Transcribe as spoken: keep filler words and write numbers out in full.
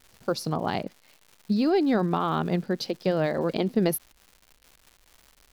personal life. You and your mom in particular were infamous